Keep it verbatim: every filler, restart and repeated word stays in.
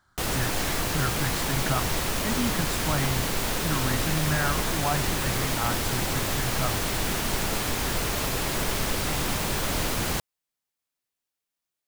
their fixed income. Maybe you can explain your reasoning there. Why should they hang on to fixed income?